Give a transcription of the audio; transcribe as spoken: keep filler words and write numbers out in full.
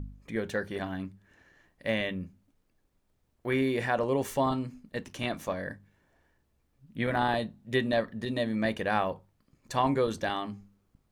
to go turkey hunting. And we had a little fun at the campfire. You and I didn't ever, didn't even make it out. Tom goes down.